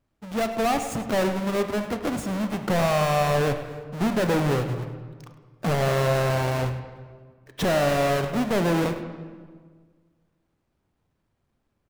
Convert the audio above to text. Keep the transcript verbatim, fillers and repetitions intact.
Via classica, il numero trentatré significa guida da uomo. Uh, cioè, guida da uomo.